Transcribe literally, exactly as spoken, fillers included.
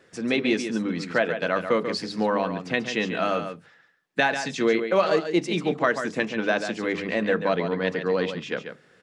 and maybe it's in the movie's credit, that our focus is more on the tension of that situation. Well, it's equal parts the tension of that situation and their budding romantic relationship.